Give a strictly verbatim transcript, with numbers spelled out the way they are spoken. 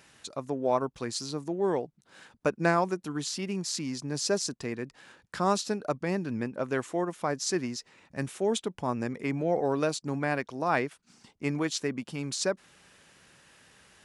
of the water places of the world. But now that the receding seas necessitated constant abandonment of their fortified cities and forced upon them a more or less nomadic life in which they became separated